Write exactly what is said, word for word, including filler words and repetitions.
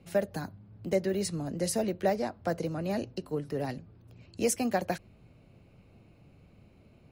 Oferta de turismo de sol y playa, patrimonial y cultural. Y es que en Cartagena